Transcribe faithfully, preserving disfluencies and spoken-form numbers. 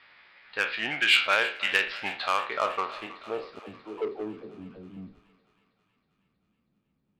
Der Film beschreibt die letzten Tage Adolf Hitlers und Bürgerkunde in Berlin.